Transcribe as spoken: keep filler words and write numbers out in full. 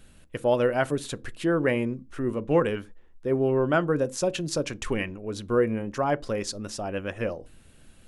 If all their efforts to procure rain prove abortive, they will remember that such and such a twin was buried in a dry place on the side of a hill.